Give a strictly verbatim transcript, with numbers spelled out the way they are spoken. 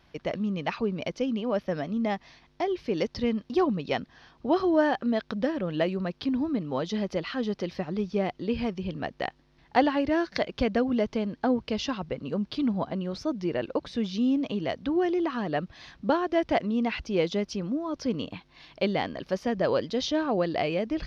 لتأمين نحو مئتين وثمانين ألف لتر يوميا، وهو مقدار لا يمكنه من مواجهة الحاجة الفعلية لهذه المادة. العراق كدولة أو كشعب يمكنه أن يصدر الأكسجين إلى دول العالم بعد تأمين احتياجات مواطنيه، إلا أن الفساد والجشع والأيادي